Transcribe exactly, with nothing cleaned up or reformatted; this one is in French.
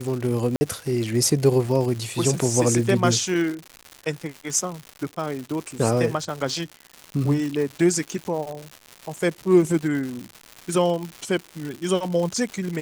ils vont le remettre et je vais essayer de revoir aux diffusions oui, pour voir le C'était un match intéressant de part et d'autre. Ah, c'était ouais. un match engagé. Mm-hmm. Oui, les deux équipes ont, ont fait preuve de... Ils ont, fait, ils ont montré qu'ils